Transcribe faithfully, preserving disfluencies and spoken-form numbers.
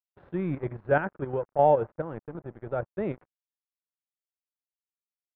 see exactly what Paul is telling Timothy, because I think